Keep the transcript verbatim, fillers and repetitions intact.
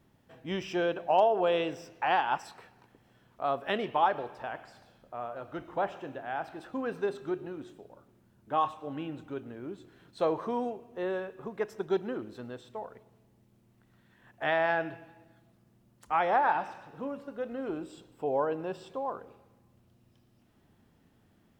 You should always ask of any Bible text, uh, a good question to ask is, who is this good news for? Gospel means good news. So who uh, who gets the good news in this story? And I asked, who is the good news for in this story?